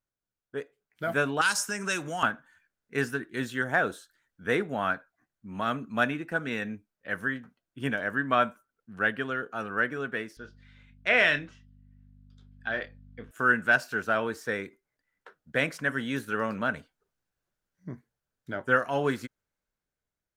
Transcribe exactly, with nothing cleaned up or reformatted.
They, no. The last thing they want is that is your house. They want mom, money to come in every, you know, every month, regular on a regular basis. And I, for investors, I always say banks never use their own money. Hmm. No, they're always